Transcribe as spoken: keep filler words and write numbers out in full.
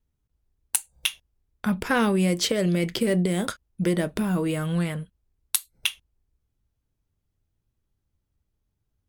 Apar wiye acel med ki adek bedo apar wiye angwen.